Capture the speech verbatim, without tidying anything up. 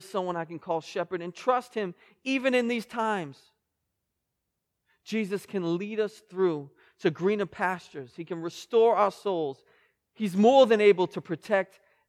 someone I can call shepherd and trust Him even in these times. Jesus can lead us through to greener pastures. He can restore our souls. He's more than able to protect